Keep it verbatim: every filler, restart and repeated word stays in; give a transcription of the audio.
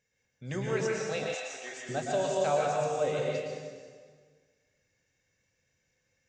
Numerous complaints produced methyl phthalate.